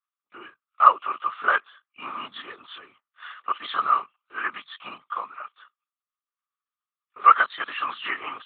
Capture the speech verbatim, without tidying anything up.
Autor to Fred i nic więcej. Podpisano Rybicki Konrad. Wakacje tysiąc dziewięćset